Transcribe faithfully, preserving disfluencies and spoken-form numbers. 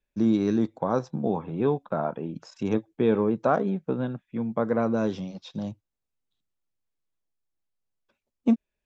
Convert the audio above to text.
Ele, ele quase morreu, cara, e se recuperou e tá aí fazendo filme pra agradar a gente, né?